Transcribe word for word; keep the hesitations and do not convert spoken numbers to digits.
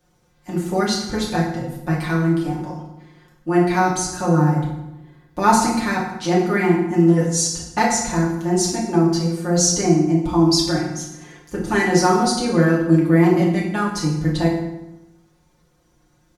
Enforced Perspective by Colin Campbell. When Cops Collide. Boston cop Jim Grant enlists ex-cop Vince McNulty for a sting in Palm Springs. The plan is almost derailed when Grant and McNulty protect